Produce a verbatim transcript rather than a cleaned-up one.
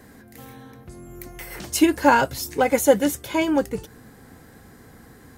Two cups. Like I said, this came with the